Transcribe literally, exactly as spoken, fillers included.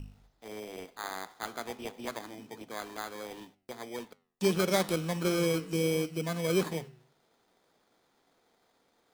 eh, a falta de diez días dejamos un poquito al lado el que ha vuelto. Sí, es verdad que el nombre de, de, de Manu Vallejo